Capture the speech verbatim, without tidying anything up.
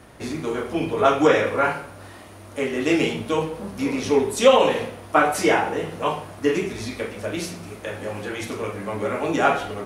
dove appunto la guerra è l'elemento di risoluzione parziale, no, delle crisi capitalistiche. Abbiamo già visto con la prima guerra mondiale,